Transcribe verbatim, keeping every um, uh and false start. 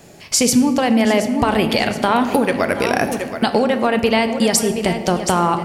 Siis mulla tulee mieleen pari kertaa. Uuden vuoden bileet. No uuden vuoden bileet ja sitten tota,